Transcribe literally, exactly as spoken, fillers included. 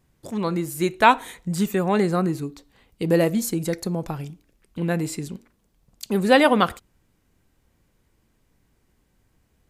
se trouve dans des états différents les uns des autres. Et bien la vie, c'est exactement pareil. On a des saisons. Et vous allez remarquer